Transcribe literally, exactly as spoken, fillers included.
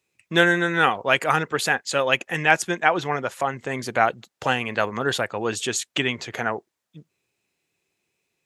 No, no, no, no, like one hundred percent. So like, and that's been, that was one of the fun things about playing in Double Motorcycle was just getting to kind of